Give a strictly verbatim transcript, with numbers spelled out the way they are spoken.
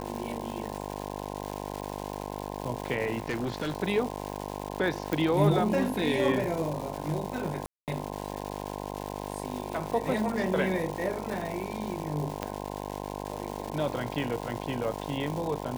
Ok, ¿te gusta el frío? Pues frío me hablamos gusta el frío, de... pero me gustan los extremos. Si tampoco es una nieve eterna ahí me gusta. No, tranquilo, tranquilo. Aquí en Bogotá